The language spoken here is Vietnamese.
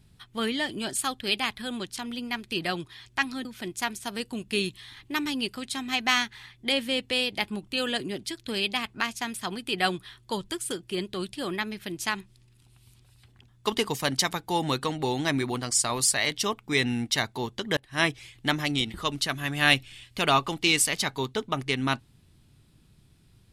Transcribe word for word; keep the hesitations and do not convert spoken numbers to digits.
Với lợi nhuận sau thuế đạt hơn một trăm lẻ năm tỷ đồng, tăng hơn hai phần trăm so với cùng kỳ. Năm hai nghìn không trăm hai mươi ba, đê vê pê đặt mục tiêu lợi nhuận trước thuế đạt ba trăm sáu mươi tỷ đồng, cổ tức dự kiến tối thiểu năm mươi phần trăm. Công ty cổ phần Trafaco mới công bố ngày mười bốn tháng sáu sẽ chốt quyền trả cổ tức đợt hai năm hai nghìn không trăm hai mươi hai. Theo đó, công ty sẽ trả cổ tức bằng tiền mặt